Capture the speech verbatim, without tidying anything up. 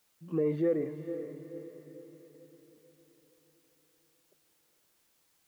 نيجيريا.